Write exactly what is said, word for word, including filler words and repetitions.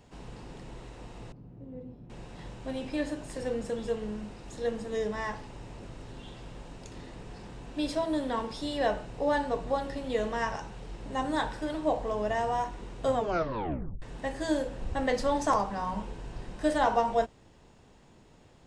วันนี้พี่รู้สึกซึมซึมซึมสลืมสลือมากมีช่วงหนึ่งน้องพี่แบบอ้วนแบบอ้วนขึ้นเยอะมากอะน้ำหนักขึ้นหกโลได้ว่าเออแล้วคือมันเป็นช่วงสอบน้องคือสำหรับบางคน